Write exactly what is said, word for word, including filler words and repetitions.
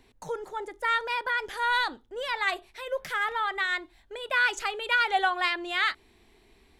คุณควรจะจ้างแม่บ้านเพิ่มนี่อะไรให้ลูกค้ารอนานไม่ได้ใช้ไม่ได้เลยโรงแรมเนี้ย